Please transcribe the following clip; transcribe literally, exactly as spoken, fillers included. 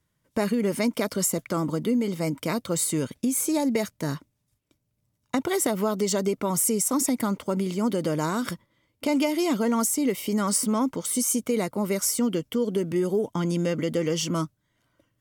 paru le vingt-quatre septembre deux mille vingt-quatre sur Ici Alberta. Après avoir déjà dépensé cent cinquante-trois millions de dollars, Calgary a relancé le financement pour susciter la conversion de tours de bureaux en immeubles de logement.